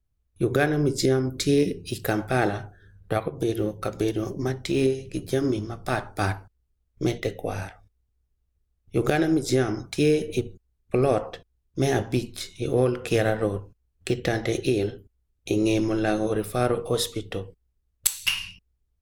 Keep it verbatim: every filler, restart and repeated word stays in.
Uganda Museum tye i Kampala dok obedo kabedo ma tye ki jami mapatpat me tekwaro. Uganda Museum tye i plot me abic i Old Kira Road, Kitante Hill, i nge Mulago Referral Hospital.